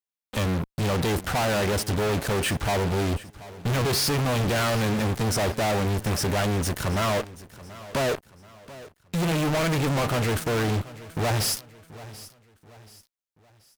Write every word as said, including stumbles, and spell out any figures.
and you know Dave Pryor, I guess the goalie coach, who probably you know is signaling down and, and things like that when he thinks a guy needs to come out. But you know you wanted to give Marc-Andre Fleury rest.